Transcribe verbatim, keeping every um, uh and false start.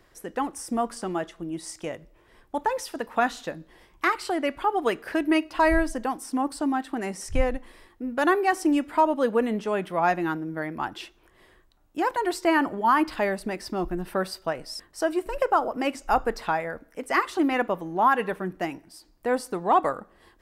that don't smoke so much when you skid? Well, thanks for the question. Actually, they probably could make tires that don't smoke so much when they skid, but I'm guessing you probably wouldn't enjoy driving on them very much. You have to understand why tires make smoke in the first place. So if you think about what makes up a tire, it's actually made up of a lot of different things. There's the rubber.